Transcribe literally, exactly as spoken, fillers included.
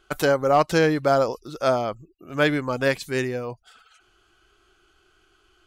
that, but I'll tell you about it uh, maybe in my next video.